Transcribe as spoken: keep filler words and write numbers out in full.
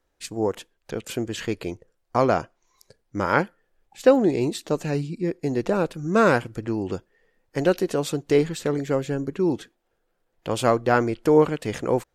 woord tot zijn beschikking, Allah. Maar stel nu eens dat hij hier inderdaad maar bedoelde, en dat dit als een tegenstelling zou zijn bedoeld. Dan zou daarmee Toren tegenover